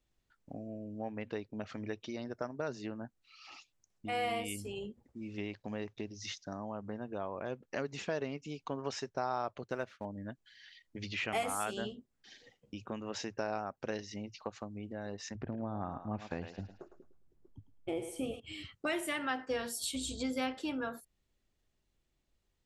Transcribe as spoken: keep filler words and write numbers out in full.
um momento aí com minha família que ainda está no Brasil, né? É, E, sim. e ver como é que eles estão é bem legal. É, é diferente quando você tá por telefone, né? É, Videochamada. sim. E quando você tá presente com a família é sempre uma, uma festa. É, sim. Pois é, Matheus, deixa eu te dizer aqui, meu